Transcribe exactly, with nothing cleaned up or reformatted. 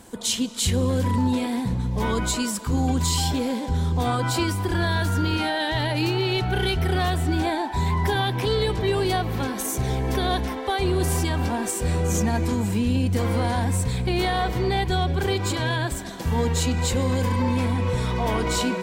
Oči čornie, oči zgučje, oči straznije i prekraznije. Как люблю я вас, как боюсь я вас, знат увидел вас я в недобрый час. Очи черные, очи